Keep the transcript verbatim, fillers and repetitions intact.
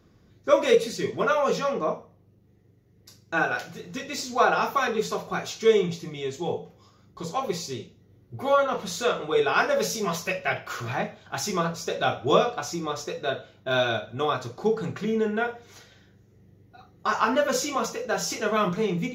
Don't get it twisted. When I was younger, uh, like, th th this is why like, I find this stuff quite strange to me as well. Because obviously, growing up a certain way, like I never see my stepdad cry. I see my stepdad work. I see my stepdad uh, know how to cook and clean and that. I, I never see my stepdad sitting around playing video